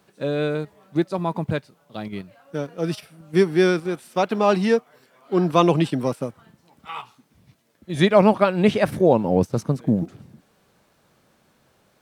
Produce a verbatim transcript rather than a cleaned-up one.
äh, wird es auch mal komplett reingehen. Ja, also ich, wir, wir sind das zweite Mal hier und waren noch nicht im Wasser. Ihr seht auch noch gar nicht erfroren aus, das ist ganz gut.